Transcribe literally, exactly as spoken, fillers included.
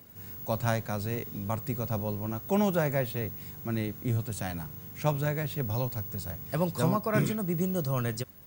কথায় কাজে বাড়তি কথা বলবো না, কোনো জায়গায় সে মানে ই হতে চায় না, সব জায়গায় সে ভালো থাকতে চায় এবং ক্ষমা করার জন্য বিভিন্ন ধরনের